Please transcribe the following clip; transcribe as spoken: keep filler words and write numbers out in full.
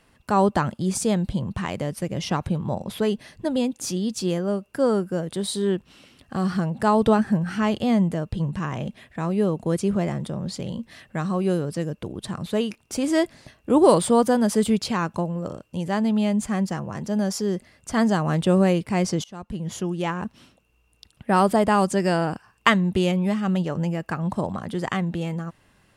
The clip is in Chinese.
高档一线品牌的这个 shopping mall， 所以那边集结了各个就是呃很高端很 high end 的品牌，然后又有国际会展中心，然后又有这个赌场，所以其实如果说真的是去洽公了，你在那边参展完，真的是参展完就会开始 shopping 舒压，然后再到这个岸边，因为他们有那个港口嘛，就是岸边，然后